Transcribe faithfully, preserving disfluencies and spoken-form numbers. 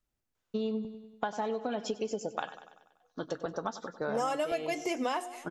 y pasa algo con la chica y se separan. No te cuento más porque No, no me obviamente cuentes es más